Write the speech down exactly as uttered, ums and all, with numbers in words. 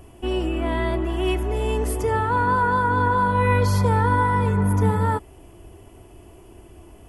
An evening star shines down.